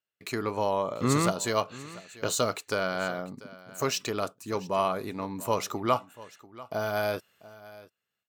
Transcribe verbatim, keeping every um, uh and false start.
kul att vara mm. så, så, här, så jag, jag sökte eh, först till att jobba inom förskola. Eh,